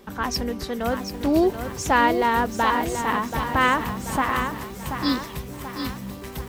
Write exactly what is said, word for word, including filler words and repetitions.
Kasunod-sunod. Tu, sala, basa, pa, sa, i.